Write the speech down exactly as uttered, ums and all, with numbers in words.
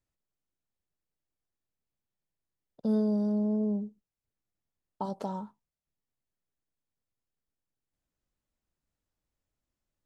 음, 맞아.